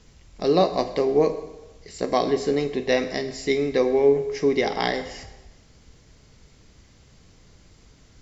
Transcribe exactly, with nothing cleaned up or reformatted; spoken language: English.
A lot of the work is about listening to them and seeing the world through their eyes.